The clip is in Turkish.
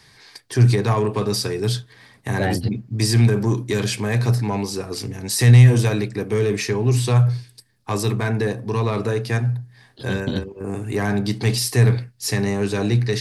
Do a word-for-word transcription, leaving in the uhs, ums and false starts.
Türkiye'de Avrupa'da sayılır. Yani Bence. bizim, bizim de bu yarışmaya katılmamız lazım. Yani seneye özellikle böyle bir şey olursa hazır ben de buralardayken e, yani gitmek isterim. Seneye özellikle